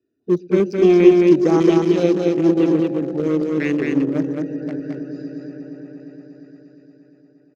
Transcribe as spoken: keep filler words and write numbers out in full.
His first marriage to Dominica ended with a divorce granted in the West.